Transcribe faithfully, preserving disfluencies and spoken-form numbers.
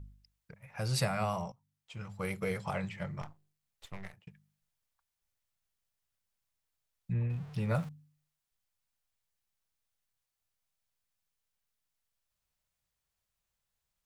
对，还是想要就是回归华人圈吧，这种感觉。嗯，你呢？